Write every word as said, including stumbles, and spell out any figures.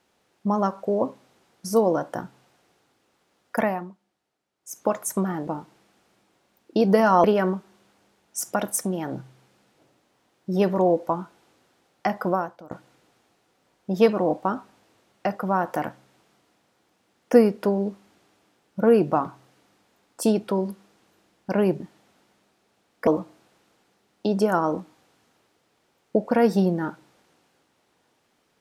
молоко, золото, крем, спортсмен, ідеал, крем, спортсмен, Європа, екватор, Європа, екватор, титул, риба, титул, риб, кл, ідеал, Україна,